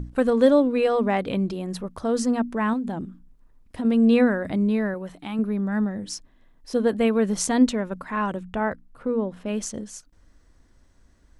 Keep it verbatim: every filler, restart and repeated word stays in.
for the little real red Indians were closing up round them, coming nearer and nearer with angry murmurs, so that they were the center of a crowd of dark, cruel faces.